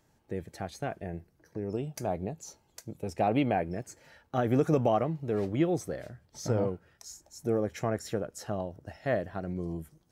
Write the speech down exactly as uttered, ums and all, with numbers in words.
they've attached that, and clearly magnets. There's got to be magnets. Uh, if you look at the bottom, there are wheels there. So, uh-huh. so there are electronics here that tell the head how to move